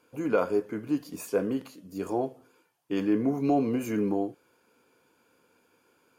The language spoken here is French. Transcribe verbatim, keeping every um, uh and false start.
La République islamique d'Iran et les mouvements musulmans.